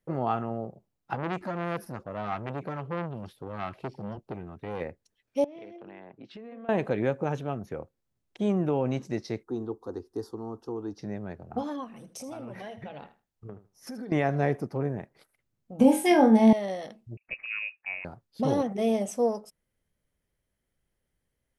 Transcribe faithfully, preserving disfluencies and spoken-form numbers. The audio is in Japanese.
でも、あの、アメリカのやつだから、アメリカの本土の人は結構持ってるので、へえっとね、いちねんまえから予約が始まるんですよ。金、土、日でチェックインどっかできて、そのちょうどいちねんまえかな。わあ、一あ年の、も前から。うん、すぐにやんないと取れない。ですよね。まあそね、そう、